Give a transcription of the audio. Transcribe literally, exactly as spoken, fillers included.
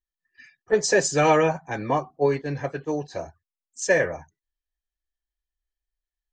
Princess Zara and Mark Boyden have a daughter, Sarah.